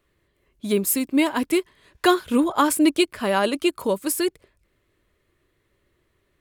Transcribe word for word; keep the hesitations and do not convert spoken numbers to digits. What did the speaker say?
ییٚمہ سۭتۍ مےٚ اتہ کانٛہہ روح آسنہٕ کہ خیالٕکہِ خوفہٕ سۭتۍ